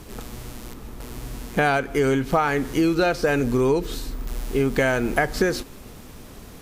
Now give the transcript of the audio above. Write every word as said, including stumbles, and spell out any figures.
Here you will find users and groups. You can access